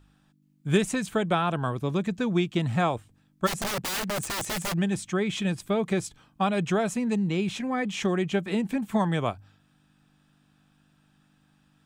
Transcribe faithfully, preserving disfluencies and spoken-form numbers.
This is Fred Bodimer with a look at the week in health. President Biden says his administration is focused on addressing the nationwide shortage of infant formula.